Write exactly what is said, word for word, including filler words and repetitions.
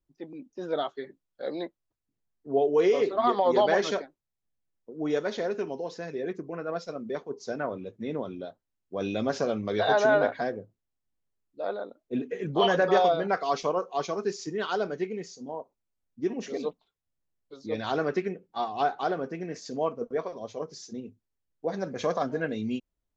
تزرع فيها، فاهمني؟ وايه يا يا باشا يعني. ويا باشا، يا ريت الموضوع سهل، يا ريت البونه ده مثلا بياخد سنه ولا اتنين، ولا ولا مثلا ما لا بياخدش لا منك لا حاجه. لا لا لا البونه ده بياخد ده منك عشرات عشرات السنين على ما تجني الثمار. دي المشكله. بالظبط يعني بالظبط. على ما تجني على ما تجني الثمار ده بياخد عشرات السنين، واحنا البشوات عندنا نايمين.